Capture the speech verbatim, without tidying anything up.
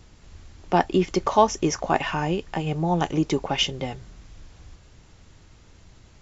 but if the cost is quite high I am more likely to question them